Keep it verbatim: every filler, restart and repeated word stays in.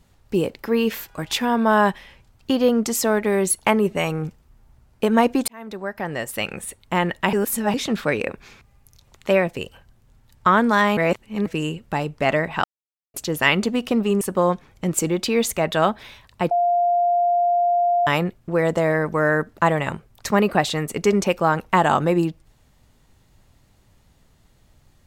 be it grief or trauma, eating disorders, anything, it might be time to work on those things. And I have a solution for you. Therapy. Online therapy by BetterHelp. It's designed to be convenient and suited to your schedule. I where there were, I don't know, twenty questions. It didn't take long at all, maybe